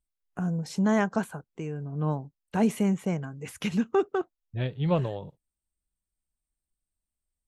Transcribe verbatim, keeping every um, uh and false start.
あのしなやかさっていうのの大先生なんですけどね、今の